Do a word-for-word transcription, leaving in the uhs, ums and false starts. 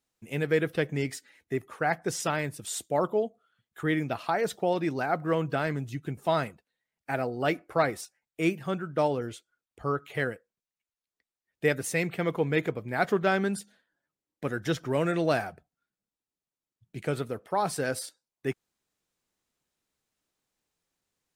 and innovative techniques. They've cracked the science of sparkle, creating the highest quality lab-grown diamonds you can find at a light price, eight hundred dollars per carat. They have the same chemical makeup of natural diamonds, but are just grown in a lab. Because of their process, they